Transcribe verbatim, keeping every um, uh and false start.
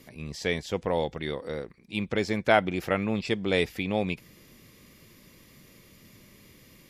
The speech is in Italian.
in senso proprio, eh, impresentabili fra annunci e bleffi, i nomi